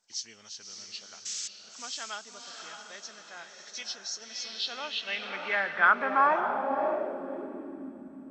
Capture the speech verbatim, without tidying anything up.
סביב הנושא בממשלה. כמו שאמרתי בפתיח, בעצם את התקציב של עשרים עשרים ושלוש ראינו מגיע גם במאי